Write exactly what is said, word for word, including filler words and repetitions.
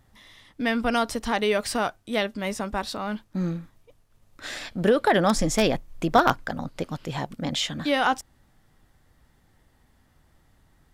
Men på något sätt har det ju också hjälpt mig som person. Mm. Brukar du någonsin säga tillbaka någonting åt de här människorna? Ja, att